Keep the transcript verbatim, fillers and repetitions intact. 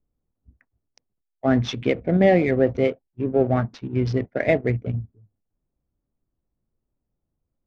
Once you get familiar with it, you will want to use it for everything.